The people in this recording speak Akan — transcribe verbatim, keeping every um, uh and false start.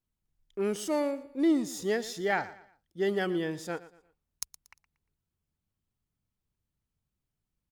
nson ne nsia hyia a yɛnya mmiɛnsa.